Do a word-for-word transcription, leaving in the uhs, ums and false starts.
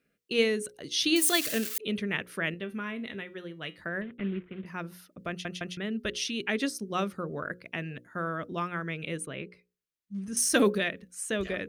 is she's like an internet friend of mine, and I really like her, and we seem to have a bunch bunch bunch of men, but she I just love her work, and her long arming is, like, so good, so good.